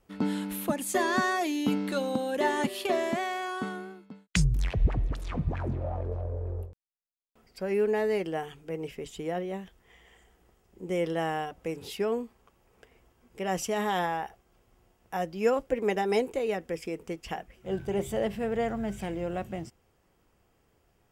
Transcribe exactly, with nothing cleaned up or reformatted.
Fuerza y coraje. Soy una de las beneficiarias de la pensión, gracias a, a Dios primeramente y al presidente Chávez. El trece de febrero me salió la pensión.